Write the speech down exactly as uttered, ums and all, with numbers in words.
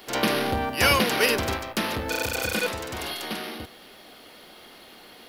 You win!